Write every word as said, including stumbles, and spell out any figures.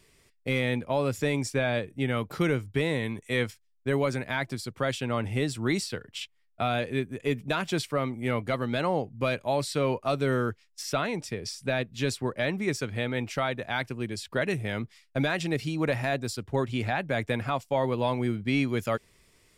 and all the things that, you know, could have been if there was an active suppression on his research. Uh, it, it not just from, you know, governmental, but also other scientists that just were envious of him and tried to actively discredit him. Imagine if he would have had the support he had back then, how far along we would be with our